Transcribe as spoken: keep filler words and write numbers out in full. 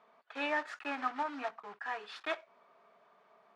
低圧計の門脈を介して